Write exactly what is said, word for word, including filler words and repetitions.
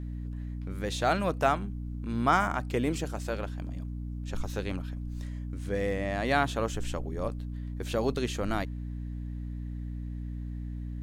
ושאלנו אותם, מה הכלים שחסר לכם היום, שחסרים לכם? והיה שלוש אפשרויות. אפשרות ראשונה,